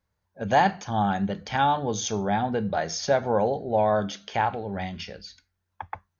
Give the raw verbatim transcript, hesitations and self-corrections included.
At that time, the town was surrounded by several large cattle ranches.